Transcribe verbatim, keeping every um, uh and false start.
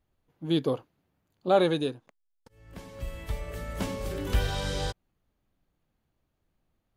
viitor. La revedere!